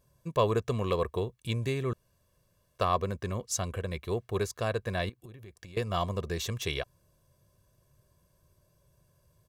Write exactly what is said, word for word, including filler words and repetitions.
പൗരത്വമുള്ളവർക്കോ ഇന്ത്യയിലുള്ള ഏതെങ്കിലും സ്ഥാപനത്തിനോ സംഘടനയ്ക്കോ പുരസ്കാരത്തിനായി ഒരു വ്യക്തിയെ നാമനിർദ്ദേശം ചെയ്യാം.